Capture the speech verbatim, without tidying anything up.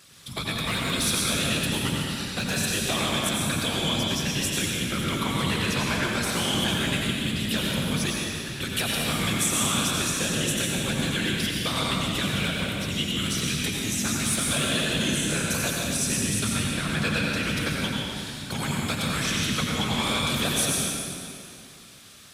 Au déroulement de ce mal et des troubles, attestés par le médecin traitant ou un spécialiste qui peuvent donc envoyer désormais le patient vers une équipe médicale composée de quatre-vingts médecins spécialistes accompagnés de l'équipe paramédicale de la polyclinique, mais aussi de techniciens du sommeil. L'analyse très poussée du sommeil permet d'adapter le traitement pour une pathologie qui peut prendre diverses